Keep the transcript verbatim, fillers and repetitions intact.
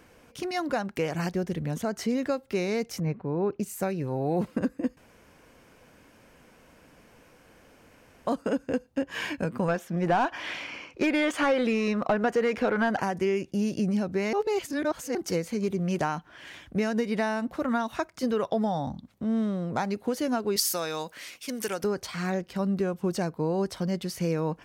김희영과 함께 라디오 들으면서 즐겁게 지내고 있어요. 고맙습니다. 일일사일님, 얼마 전에 결혼한 아들 이인협의 소배수로 번째 생일입니다. 며느리랑 코로나 확진으로 어머 음 많이 고생하고 있어요. 힘들어도 잘 견뎌보자고 전해주세요.